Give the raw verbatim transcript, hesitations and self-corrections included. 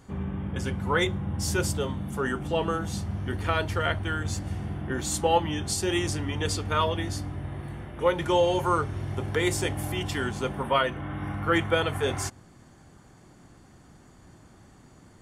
is a great system for your plumbers, your contractors, your small cities and municipalities. Going to go over the basic features that provide great benefits